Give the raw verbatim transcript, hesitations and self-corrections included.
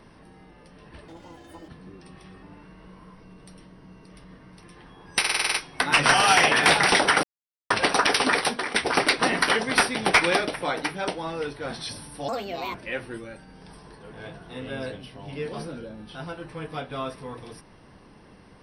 Every single work fight, you've had one of those guys just follow you around everywhere. Okay. And uh, he gave us one hundred twenty-five dollars to Oracle.